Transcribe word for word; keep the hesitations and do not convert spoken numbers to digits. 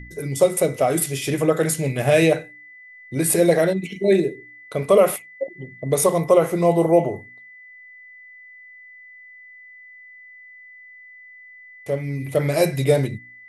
المسلسل بتاع يوسف الشريف اللي هو كان اسمه النهايه، لسه قايل لك عليه من شويه. كان طالع فيه، بس هو كان طالع فيه ان هو دور روبوت. كان كان مأدي جامد.